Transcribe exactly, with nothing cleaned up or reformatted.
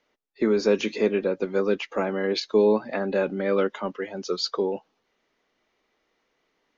He was educated at the village primary school and at Maler Comprehensive School.